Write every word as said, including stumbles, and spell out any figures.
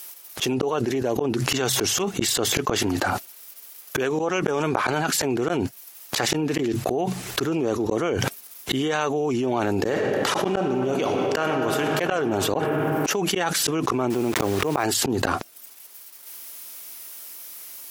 진도가 느리다고 느끼셨을 수 있었을 것입니다. 외국어를 배우는 많은 학생들은 자신들이 읽고 들은 외국어를 이해하고 이용하는데 타고난 능력이 없다는 것을 깨달으면서 초기에 학습을 그만두는 경우도 많습니다.